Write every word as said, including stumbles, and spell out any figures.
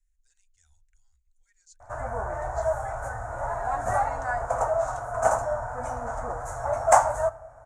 Then he galloped on, quite as one forty-nine.